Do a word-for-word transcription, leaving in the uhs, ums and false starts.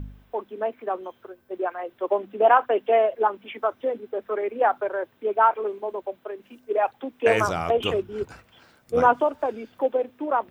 pochi mesi dal nostro insediamento. Considerate che l'anticipazione di tesoreria, per spiegarlo in modo comprensibile a tutti, è esatto. una specie di una sorta di scopertura